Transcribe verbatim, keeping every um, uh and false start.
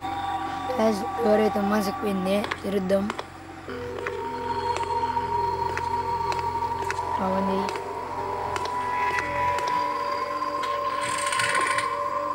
Door అయితే మసకపోయింది, తెరుద్దాం. బాగుంది.